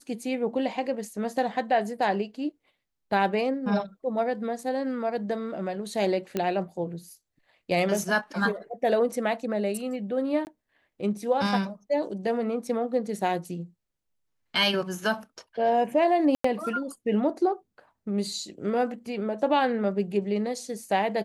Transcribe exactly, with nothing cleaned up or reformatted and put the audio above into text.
كتير وكل حاجة، بس مثلا حد عزيز عليكي تعبان مم. وعنده مرض، مثلا المرض ده م- ملوش علاج في العالم خالص. يعني مثلا بالظبط. ما حتى لو انت معاكي ملايين الدنيا، انت واقفة مم. عاجزة قدام ان انت ممكن تساعديه. ايوه بالظبط. ففعلا هي الفلوس في المطلق مش ما, بت... ما طبعا ما بتجيب لناش السعادة